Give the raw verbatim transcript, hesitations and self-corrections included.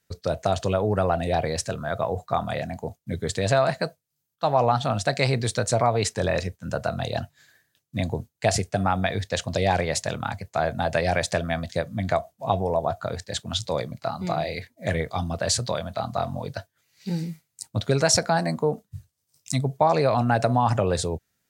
juttu, että taas tulee uudenlainen järjestelmä, joka uhkaa meidän niin kuin nykyistä. Ja se on ehkä tavallaan se on sitä kehitystä, että se ravistelee sitten tätä meidän niin kuin käsittämäämme yhteiskuntajärjestelmääkin tai näitä järjestelmiä, mitkä, minkä avulla vaikka yhteiskunnassa toimitaan mm. tai eri ammateissa toimitaan tai muita. Mm. Mutta kyllä tässä kai niin kuin, niin kuin paljon on näitä mahdollisuuksia